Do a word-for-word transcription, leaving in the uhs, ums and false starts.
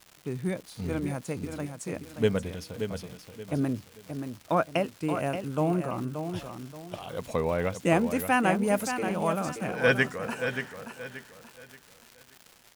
blevet hørt, selvom jeg har talt i tre kvarter. Hvem er det, der sagde? Hvem er det, der sagde? Jamen, jamen, og alt det er long gone. Long gone. Nej, jeg prøver ikke også. Jamen, det er fair nok. Vi har forskellige roller også her. Ja, det er godt. Ja, det er godt. Ja, det er godt.